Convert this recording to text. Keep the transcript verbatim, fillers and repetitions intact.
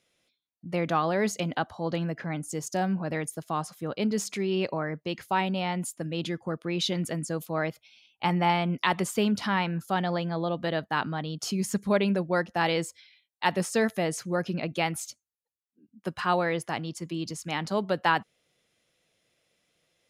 their dollars in upholding the current system, whether it's the fossil fuel industry or big finance, the major corporations, and so forth. And then at the same time, funneling a little bit of that money to supporting the work that is at the surface working against the powers that need to be dismantled, but that